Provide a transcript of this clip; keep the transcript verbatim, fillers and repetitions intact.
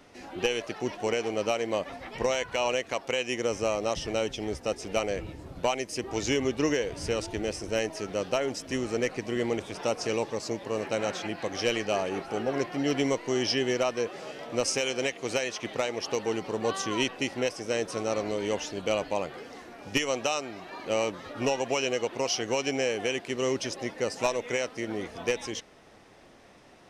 Deveti put po redu na danima Proje kao neka predigra za našu najveću manifestaciju Dane Banice. Pozivamo i druge seoske mesne zajednice da daju inicijativu za neke druge manifestacije. Lokalna samouprava na taj način ipak želi da i pomogne tim ljudima koji žive i rade na selu, da nekako zajednički pravimo što bolju promociju i tih mesnih zajednica, naravno i opštine Bela Palanka. Divan dan, mnogo bolje nego prošle godine, veliki broj učesnika, stvarno kreativnih, dece i